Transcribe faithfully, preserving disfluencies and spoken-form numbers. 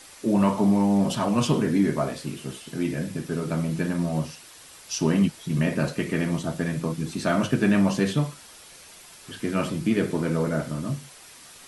Uno como, o sea, uno sobrevive, vale, sí, eso es evidente, pero también tenemos sueños y metas que queremos hacer. Entonces, si sabemos que tenemos eso, pues que nos impide poder lograrlo, ¿no?